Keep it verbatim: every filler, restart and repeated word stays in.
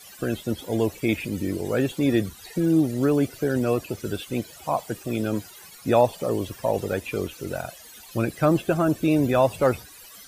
for instance, a location bugle. I just needed two really clear notes with a distinct pop between them. The All-Star was the call that I chose for that. When it comes to hunting, the All-Star's